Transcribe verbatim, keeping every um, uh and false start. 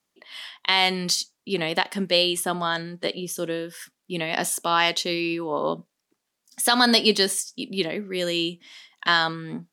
And, you know, that can be someone that you sort of, you know, aspire to, or someone that you just, you know, really um,